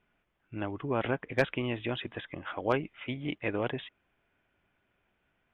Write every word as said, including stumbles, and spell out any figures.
Nauruarrak hegazkinez joan zitezkeen Hawaii, Fiji edo Ares inguruetara.